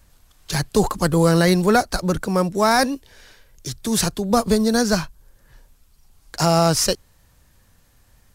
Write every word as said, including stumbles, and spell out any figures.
jatuh kepada orang lain pula, tak berkemampuan, itu satu bab yang jenazah. Uh, set